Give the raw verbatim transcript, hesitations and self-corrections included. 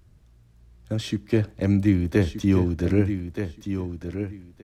그냥 쉽게 엠디 의대, 디오 의대를, 디오 의대를